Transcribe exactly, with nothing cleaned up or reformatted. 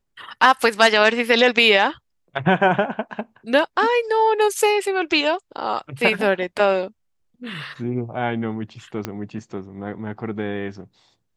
Ah, pues vaya a ver si se le olvida. No, ay, no, no sé, se me olvidó. Ah, sí, sobre todo. Sí, ay, no, muy chistoso, muy chistoso. Me, me acordé de eso.